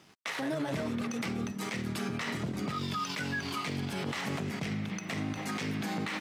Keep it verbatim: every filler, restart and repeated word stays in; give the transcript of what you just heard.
Mano, mano.